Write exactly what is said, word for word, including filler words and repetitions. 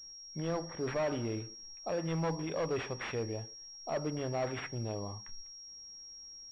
Nie ukrywali jej, ale nie mogli odejść od siebie, aby nienawiść minęła.